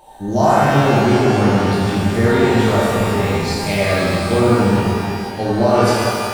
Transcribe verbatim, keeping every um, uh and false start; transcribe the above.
Live we will learn to do very interesting things and learn a lot of